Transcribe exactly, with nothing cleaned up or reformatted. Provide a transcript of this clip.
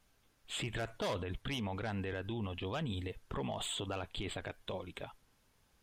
Si trattò del primo grande raduno giovanile promosso dalla Chiesa cattolica.